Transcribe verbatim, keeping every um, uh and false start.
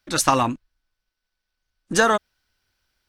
একটা সালাম, যারা